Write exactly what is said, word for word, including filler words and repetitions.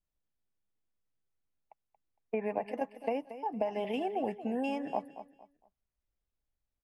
يبقى كده تلاتة بالغين واتنين أطفال.